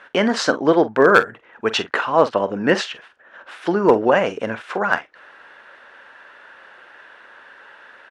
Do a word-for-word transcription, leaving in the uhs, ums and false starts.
innocent little bird, which had caused all the mischief, flew away in a fright.